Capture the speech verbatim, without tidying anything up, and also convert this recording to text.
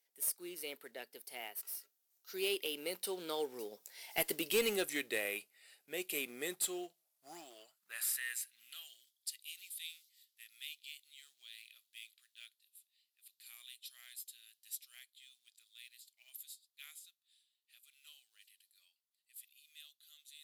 The squeeze and productive tasks. Create a mental no rule. At the beginning of your day, make a mental rule that says no to anything that may get in your way of being productive. If a colleague tries to distract you with the latest office gossip, have a no ready to go. If an email comes in